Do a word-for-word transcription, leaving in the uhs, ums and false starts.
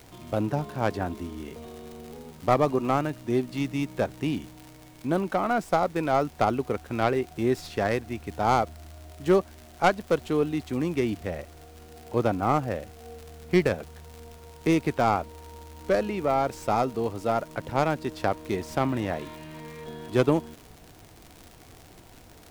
ਬੰਦਾ ਖਾ ਜਾਂਦੀ ਏ। ਬਾਬਾ ਗੁਰੂ ਨਾਨਕ ਦੇਵ ਜੀ ਦੀ ਧਰਤੀ ਨਨਕਾਣਾ ਸਾਹਿਬ ਦੇ ਨਾਲ ਤਾਲੁਕ ਰੱਖਣ ਵਾਲੇ ਇਸ ਸ਼ਾਇਰ ਦੀ ਕਿਤਾਬ ਜੋ ਅੱਜ ਪਰਚੋਲ ਲਈ ਚੁਣੀ ਗਈ ਹੈ, ਉਹਦਾ ਨਾਂ ਹੈ ਹਿੜਕ। ਇਹ ਕਿਤਾਬ ਪਹਿਲੀ ਵਾਰ ਸਾਲ ਦੋ ਹਜ਼ਾਰ ਅਠਾਰਾਂ 'ਚ ਛਪ ਕੇ ਸਾਹਮਣੇ ਆਈ, ਜਦੋਂ